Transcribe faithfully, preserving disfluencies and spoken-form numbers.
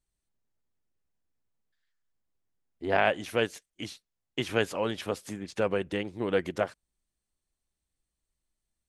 Ja, ich weiß, ich, ich weiß auch nicht, was die sich dabei denken oder gedacht